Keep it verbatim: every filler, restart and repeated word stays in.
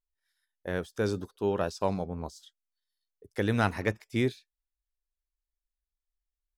آآ أستاذ الدكتور عصام أبو النصر. اتكلمنا عن حاجات كتير